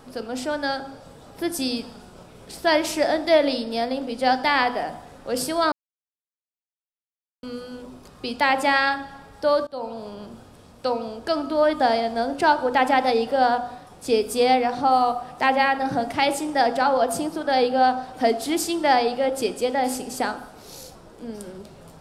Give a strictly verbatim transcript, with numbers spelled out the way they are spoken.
怎么说呢？自己算是 N 队里年龄比较大的，我希望，嗯，比大家都懂懂更多的，也能照顾大家的一个姐姐，然后大家能很开心的找我倾诉的一个很知心的一个姐姐的形象，嗯。